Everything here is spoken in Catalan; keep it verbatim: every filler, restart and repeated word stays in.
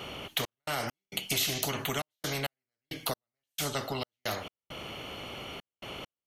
Tornà a Vic i s'incorporà al Seminari de Vic com a mestre de col·legial.